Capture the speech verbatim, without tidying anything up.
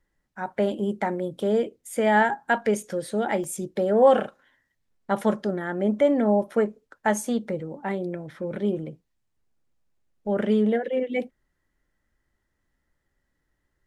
Ape- y también que sea apestoso, ahí sí peor. Afortunadamente no fue así, pero ay no, fue horrible. Horrible, horrible.